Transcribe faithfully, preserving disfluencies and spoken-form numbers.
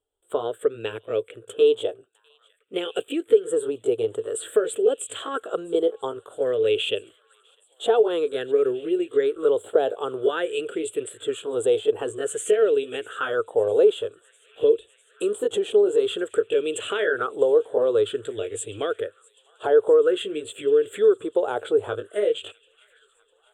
fall from macro contagion. Now, a few things as we dig into this. First, let's talk a minute on correlation. Chao Wang again wrote a really great little thread on why increased institutionalization has necessarily meant higher correlation. Quote, institutionalization of crypto means higher, not lower correlation to legacy market. Higher correlation means fewer and fewer people actually have an edge